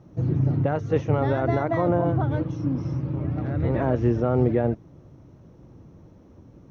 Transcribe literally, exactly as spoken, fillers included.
دستشون هم درد نکنه. این عزیزان میگن